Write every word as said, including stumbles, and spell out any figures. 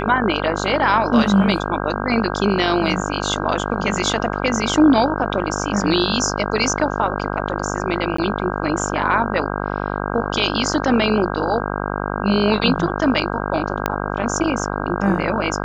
de maneira geral, uhum. logicamente, não estou dizendo que não existe, lógico que existe, até porque existe um novo catolicismo, uhum. e isso, é por isso que eu falo que o catolicismo ele é muito influenciável, porque isso também mudou muito uhum. também por conta do Papa Francisco, entendeu? Uhum. É isso